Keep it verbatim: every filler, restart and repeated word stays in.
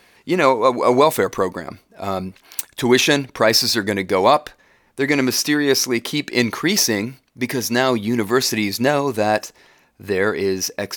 you know, a, a welfare program. Um, tuition prices are going to go up. They're going to mysteriously keep increasing because now universities know that there is